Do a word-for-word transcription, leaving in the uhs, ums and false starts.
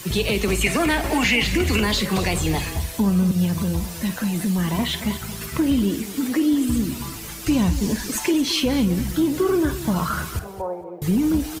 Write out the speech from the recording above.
Этого сезона уже ждут в наших магазинах. Он у меня был такой заморашка, в пыли, в грязи, в пятнах, с клещами и дурно пах. Мой любимый